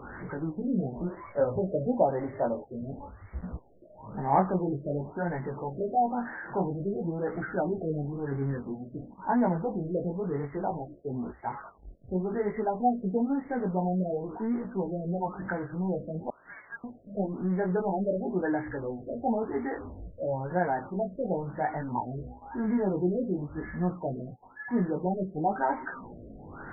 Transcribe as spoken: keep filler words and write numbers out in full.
avvicinamenti eh, per completare l'installazione. Una volta che l'installazione è completata, come potete vedere uscirà l'icona di numero dei utenti. Andiamo a aprirla per vedere se la classe è messa. Per vedere se la classe è messa dobbiamo andare qui, su, andiamo a cliccare su nuovo tempo e dobbiamo andare a vedere la scadenza. Come vedete eh, ragazzi, la scadenza è mai, il numero degli utenti non sta bene. Quindi abbiamo messo la classe